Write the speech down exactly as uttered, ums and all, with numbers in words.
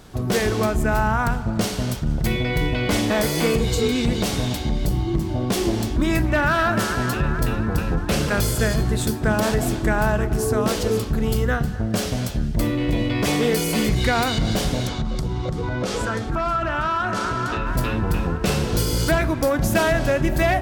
Ver o azar é quente, me dá. Tá certo em chutar esse cara que só te azucrina. Esse cara sai fora. Pega o bonde, sai andando e vê.